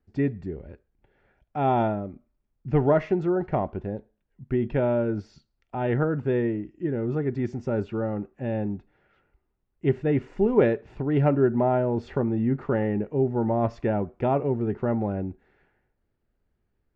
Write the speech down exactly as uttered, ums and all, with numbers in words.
did do it. Um, the Russians are incompetent because I heard they, you know, it was like a decent-sized drone, and if they flew it three hundred miles from the Ukraine over Moscow, got over the Kremlin,